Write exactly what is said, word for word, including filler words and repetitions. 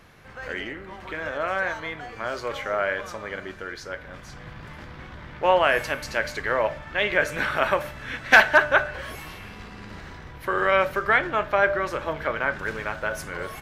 Are you gonna... Uh, I mean, might as well try. It's only gonna be thirty seconds. While I attempt to text a girl. Now you guys know how... for, uh, for grinding on five girls at homecoming, I'm really not that smooth.